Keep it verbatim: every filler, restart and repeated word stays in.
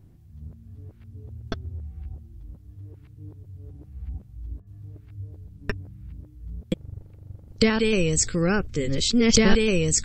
Data is corrupt and data is